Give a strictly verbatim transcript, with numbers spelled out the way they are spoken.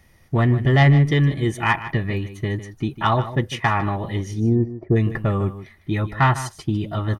When blending is activated, the alpha channel is used to encode the opacity of a